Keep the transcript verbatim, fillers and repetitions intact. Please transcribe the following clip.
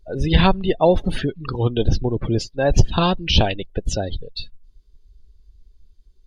Sie haben die aufgeführten Gründe des Monopolisten als fadenscheinig bezeichnet.